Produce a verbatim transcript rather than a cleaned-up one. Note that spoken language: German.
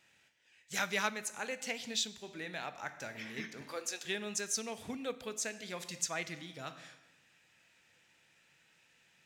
Ja, wir haben jetzt alle technischen Probleme ab acta gelegt und konzentrieren uns jetzt nur noch hundertprozentig auf die zweite Liga.